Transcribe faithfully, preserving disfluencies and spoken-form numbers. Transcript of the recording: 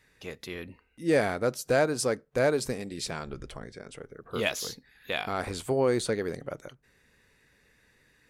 Get, dude. Yeah, that's that is like that is the indie sound of the twenty tens right there. Perfectly. Yes. Yeah. Uh, his voice, like everything about that.